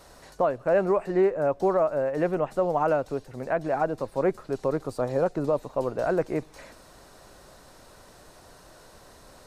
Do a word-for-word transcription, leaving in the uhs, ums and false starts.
طيب خلينا نروح لكوره إحدى عشر وحسابهم على تويتر من اجل اعاده الفريق للطريق الصحيح. ركز بقى في الخبر ده، قال لك ايه؟